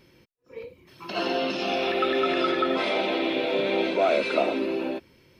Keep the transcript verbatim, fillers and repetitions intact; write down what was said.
Viacom.